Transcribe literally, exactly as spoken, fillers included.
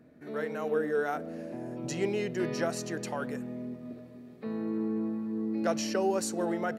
right now where you're at, do you need to adjust your target? God, show us where we might